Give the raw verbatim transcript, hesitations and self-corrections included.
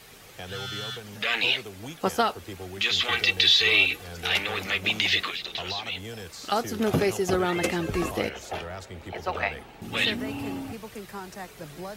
And they will be open Danny, over the weekend. What's up? For people just wanted to say, I know it might be difficult to trust me. Lots of new faces around the camp these days. It's okay. Well, so they can, people can contact the blood